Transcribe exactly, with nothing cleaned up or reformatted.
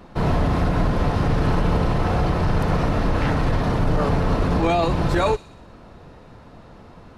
Well, Joe...